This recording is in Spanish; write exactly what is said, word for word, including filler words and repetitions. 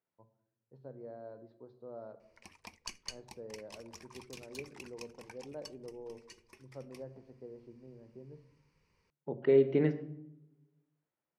estaría dispuesto a, a, este, a discutir con alguien y luego perderla y luego mi familia que se quede sin mí, ¿me entiendes? Ok, tienes